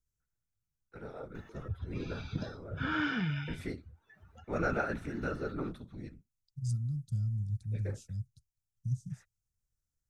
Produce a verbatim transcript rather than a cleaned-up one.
رقبتها طويلة، حيوان. الفيل. ولا لا، الفيل ده زلمته طويل. زلمته يا عم اللي طويل مش رقبته.